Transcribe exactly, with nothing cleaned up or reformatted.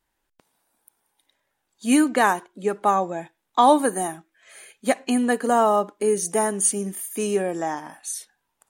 You got your power over them, yet in the club is dancing fearless.